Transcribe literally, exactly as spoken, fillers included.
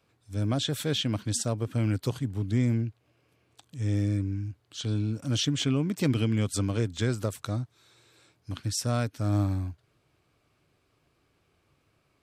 ומה שיפה שהיא מכניסה הרבה פעמים לתוך עיבודים של אנשים שלא מתיימרים להיות זמרי ג'אז דווקא, מכניסה את